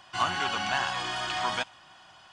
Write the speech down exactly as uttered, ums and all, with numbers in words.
under the mat to prevent